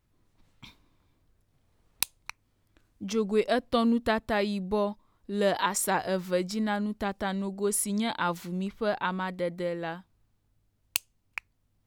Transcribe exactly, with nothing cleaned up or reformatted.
Dzogoe etɔ̃ nutata yibɔ le asa eve dzi na nutata nogo si nye avumi ƒe amadede la.